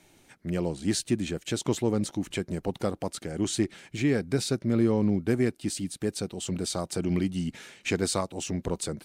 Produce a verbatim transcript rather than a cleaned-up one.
Mělo zjistit, že v Československu, včetně Podkarpatské Rusy, žije deset milionů devět tisíc pět set osmdesát sedm lidí, šedesát osm procent